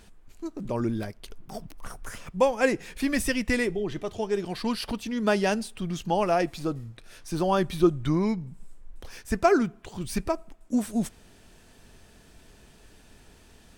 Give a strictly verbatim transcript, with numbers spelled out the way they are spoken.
Dans le lac. Bon, allez, film et séries télé. Bon, j'ai pas trop regardé grand chose. Je continue Mayans tout doucement, là, épisode saison un, épisode deux. C'est pas le truc, c'est pas ouf ouf.